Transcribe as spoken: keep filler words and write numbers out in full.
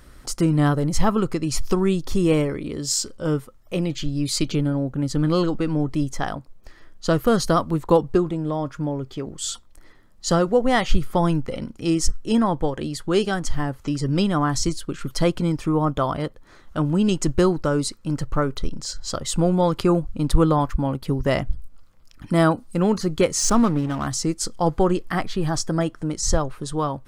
to do now then is have a look at these three key areas of energy usage in an organism in a little bit more detail. So first up, we've got building large molecules. So what we actually find then is in our bodies we're going to have these amino acids which we've taken in through our diet, and we need to build those into proteins. So small molecule into a large molecule there. Now in order to get some amino acids, our body actually has to make them itself as well.